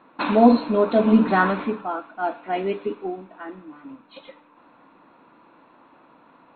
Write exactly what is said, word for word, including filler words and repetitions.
Most notably Gramercy Park are privately owned and managed.